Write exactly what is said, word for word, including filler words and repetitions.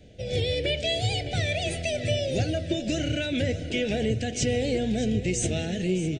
వలపు గుర్రమెక్కి వనిత చేయమంది స్వారీ